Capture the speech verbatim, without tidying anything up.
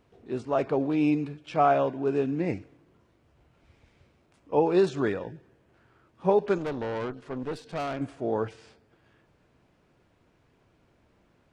is like a weaned child within me. O Israel, hope in the Lord from this time forth